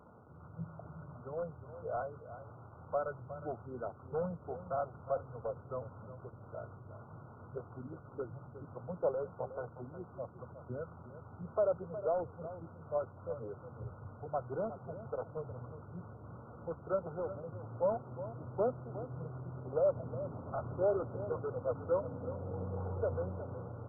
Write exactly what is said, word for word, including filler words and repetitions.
milhões de reais para desenvolver ações voltadas para a inovação em sua cidade. É por isso que a gente fica muito alegre com a parceria que nós estamos tendo e parabenizar os municípios do Norte de Janeiro. Com uma grande concentração de municípios, mostrando realmente o quão, o quanto os municípios levam a sério a questão da inovação e também